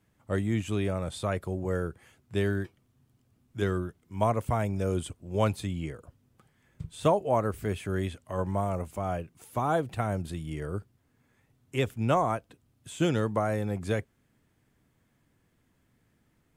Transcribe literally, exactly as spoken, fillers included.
are usually on a cycle where they're they're modifying those once a year. Saltwater fisheries are modified five times a year, if not sooner, by an exec.